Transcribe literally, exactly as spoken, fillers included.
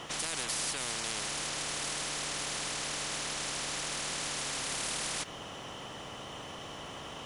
That is so neat.